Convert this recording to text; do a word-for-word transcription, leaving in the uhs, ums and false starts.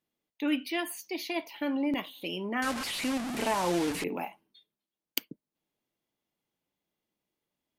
Dwi jyst isie tanlinellu nad rhyw brawf yw e.